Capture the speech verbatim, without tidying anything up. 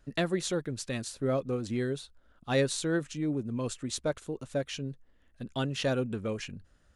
In every circumstance throughout those years, I have served you with the most respectful affection and unshadowed devotion.